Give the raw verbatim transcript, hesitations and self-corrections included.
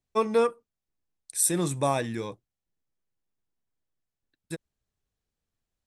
se non sbaglio,